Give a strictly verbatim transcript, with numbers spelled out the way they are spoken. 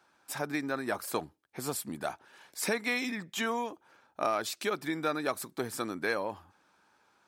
사드린다는 약속 했었습니다. 세계 일주 아, 시켜드린다는 약속도 했었는데요.